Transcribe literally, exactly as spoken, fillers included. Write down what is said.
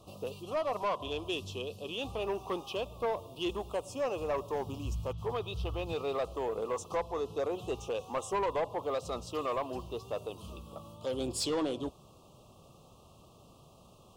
Il radar mobile invece rientra in un concetto di educazione dell'automobilista. Come dice bene il relatore, lo scopo deterrente c'è, ma solo dopo che la sanzione o la multa è stata inflitta. Prevenzione, educazione.